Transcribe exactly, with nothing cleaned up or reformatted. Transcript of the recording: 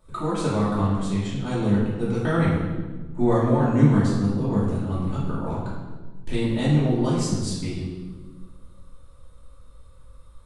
In the course of our conversation, I learned that the ferrymen, who are more numerous in the lower than on the upper rock, pay an annual license fee